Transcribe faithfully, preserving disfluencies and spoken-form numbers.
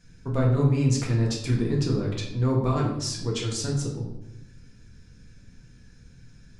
For by no means can it through the intellect know bodies which are sensible.